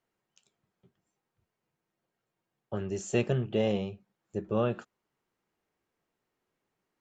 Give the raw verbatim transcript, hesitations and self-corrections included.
On the second day, the boy